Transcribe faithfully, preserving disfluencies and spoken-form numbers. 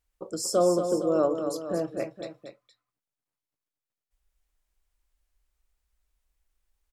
The soul of the world was perfect.